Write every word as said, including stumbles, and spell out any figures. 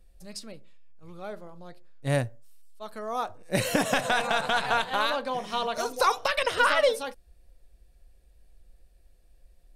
next to me. I look over. I'm like, yeah. Fuck, all right. and, I, and I'm like going hard. Like, I'm, I'm fucking hard. It's like,